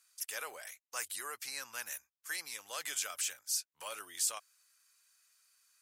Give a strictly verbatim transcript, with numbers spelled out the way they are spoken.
Getaway, like European linen, premium luggage options, buttery soft.